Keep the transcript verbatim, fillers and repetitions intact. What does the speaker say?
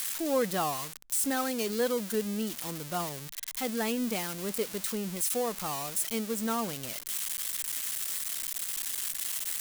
Poor dog, smelling a little good meat on the bone, had lain down with it between his forepaws and was gnawing it.